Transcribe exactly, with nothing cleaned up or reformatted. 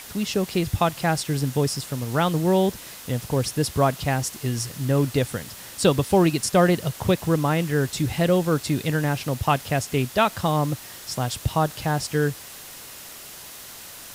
We showcase podcasters and voices from around the world, and of course, this broadcast is no different. So before we get started, a quick reminder to head over to international podcast day dot com slash podcaster